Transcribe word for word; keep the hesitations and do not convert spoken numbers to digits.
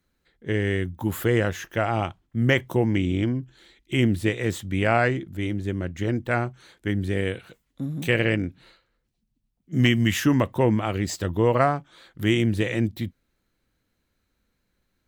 גופי השקעה מקומיים, אם זה אס בי איי, ואם זה מג'נטה, ואם זה קרן משום מקום אריסטגורה, ואם זה אנטי